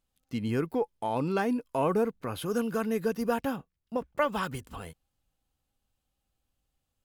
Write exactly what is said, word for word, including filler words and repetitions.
तिनीहरूको online order प्रशोधन गर्ने गतिबाट म प्रभावित भएँ।